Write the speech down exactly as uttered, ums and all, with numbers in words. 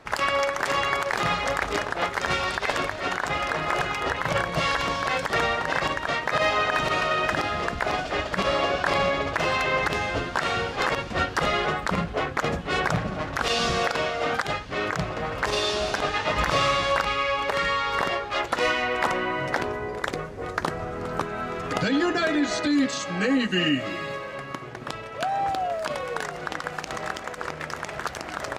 The United States Navy.